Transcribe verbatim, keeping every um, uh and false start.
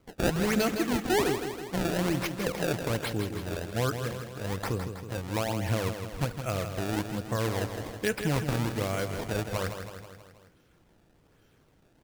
Well, maybe not to be true. I mean, that's absolutely wrong. Mark, it's a, a long-held uh, belief in the car world. It's more fun to drive a full car.